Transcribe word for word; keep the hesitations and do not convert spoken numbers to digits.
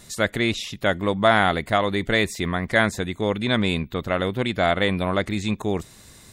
Sta crescita globale, calo dei prezzi e mancanza di coordinamento tra le autorità rendono la crisi in corso